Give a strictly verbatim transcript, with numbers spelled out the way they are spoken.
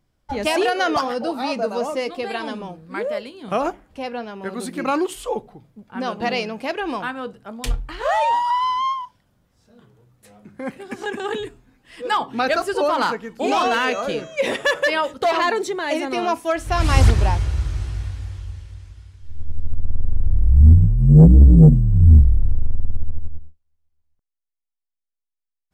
Assim? Quebra na mão, eu duvido você quebrar na mão. Martelinho? Hã? Quebra na mão. Eu consigo quebrar no soco. Ai, não, peraí, não quebra a mão. Ai, meu Deus. A mão não... Ai! Caralho. Não, mas eu tá preciso falar. O Monark... Tem, torraram demais. Ele tem nós. uma força a mais no braço.